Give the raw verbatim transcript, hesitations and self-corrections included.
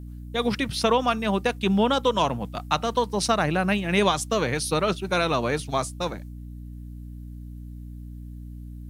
या गोष्टी सर्वमान्य होत्या, किंबहुना तो नॉर्म होता. आता तो तसा राहिला नाही आणि हे वास्तव आहे, हे सरळ स्वीकारायला हवं, हे वास्तव आहे.